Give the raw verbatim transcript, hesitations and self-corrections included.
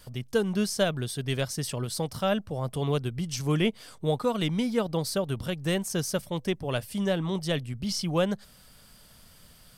Des tonnes de sable se déversaient sur le Central pour un tournoi de beach volley ou encore les meilleurs danseurs de breakdance s'affrontaient pour la finale mondiale du B C One.